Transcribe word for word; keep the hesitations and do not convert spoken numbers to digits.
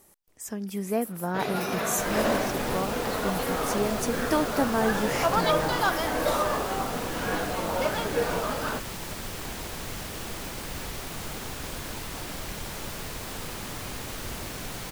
Sogn-Giusep va el bezin e supporta cun pazienzia tutta malgiustia.